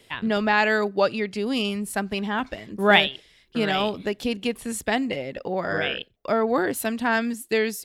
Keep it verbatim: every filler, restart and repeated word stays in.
yeah. no matter what you're doing, something happens. Right. Like, you right. know, the kid gets suspended or right. or worse. Sometimes there's